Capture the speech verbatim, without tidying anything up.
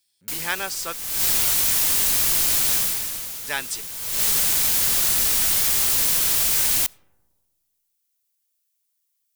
बिहान सत जान्छिन्।